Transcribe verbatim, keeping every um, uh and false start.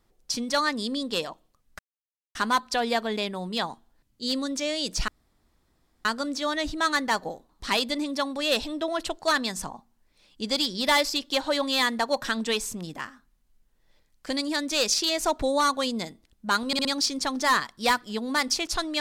진정한 이민개혁, 감압 전략을 내놓으며 이 문제의 자금 지원을 희망한다고 바이든 행정부의 행동을 촉구하면서 이들이 일할 수 있게 허용해야 한다고 강조했습니다. 그는 현재 시에서 보호하고 있는 망명 신청자 약 육만 칠천 명